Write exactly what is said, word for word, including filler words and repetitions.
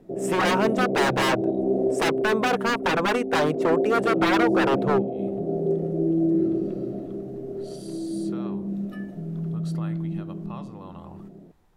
सियाहन जो तइदाद सेप्टेम्बर खां फरवरी ताईं चोटीअ जो दौरो करे थो।